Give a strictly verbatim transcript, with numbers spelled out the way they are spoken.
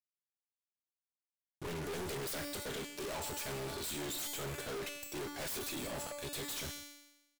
When blending is activated, the alpha channel is used to encode the opacity of a texture.